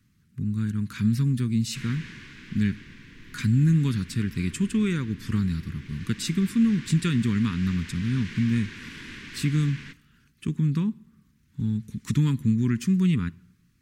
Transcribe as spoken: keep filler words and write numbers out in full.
뭔가 이런 감성적인 시간을 갖는 것 자체를 되게 초조해하고 불안해하더라고요. 그러니까 지금 수능 진짜 이제 얼마 안 남았잖아요. 근데 지금 조금 더 어, 그동안 공부를 충분히 마,